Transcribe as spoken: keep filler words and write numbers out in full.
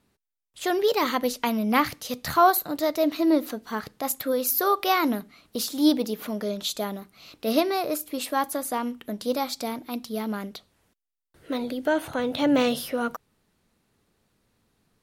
Schon wieder habe ich eine Nacht hier draußen unter dem Himmel verbracht. Das tue ich so gerne. Ich liebe die funkelnden Sterne. Der Himmel ist wie schwarzer Samt und jeder Stern ein Diamant. Mein lieber Freund Herr Melchior,